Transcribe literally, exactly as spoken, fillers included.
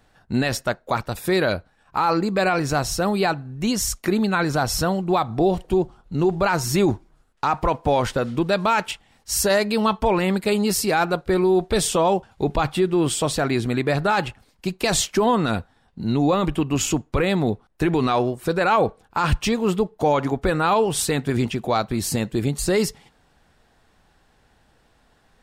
nesta quarta-feira, a liberalização e a descriminalização do aborto no Brasil. A proposta do debate segue uma polêmica iniciada pelo PSOL, o Partido Socialismo e Liberdade, que questiona, no âmbito do Supremo Tribunal Federal, artigos do Código Penal cento e vinte e quatro e cento e vinte e seis,